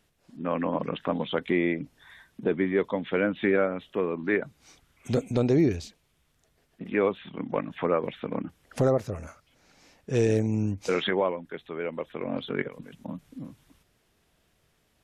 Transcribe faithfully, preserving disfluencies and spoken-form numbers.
No, no, ahora estamos aquí de videoconferencias todo el día. ¿Dónde vives? Yo, bueno, fuera de Barcelona. Fuera de Barcelona. Eh... Pero es igual, aunque estuviera en Barcelona sería lo mismo, ¿no?